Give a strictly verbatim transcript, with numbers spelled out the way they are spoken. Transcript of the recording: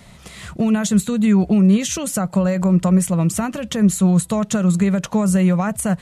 U našem studiju u Nišu sa kolegom Tomislavom Santračem su stočar, uzgajivač koza i ovaca